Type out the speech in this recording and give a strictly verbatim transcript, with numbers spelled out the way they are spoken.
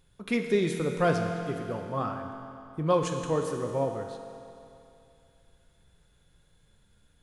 I'll keep these for the present, if you don't mind. He motioned towards the revolvers.